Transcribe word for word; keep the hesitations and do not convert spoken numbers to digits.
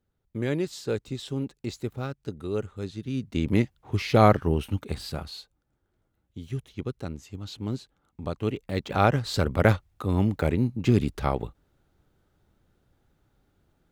میٲنس سٲتھی سنٛد استعفا تہٕ غیر حٲضری دیہ مےٚ ہشیار روزنک احساس یُتھ یہ بہٕ تنظیمس منٛز بطور ایچ آر سربراہ کٲم کرٕنۍ جٲری تھاوٕ۔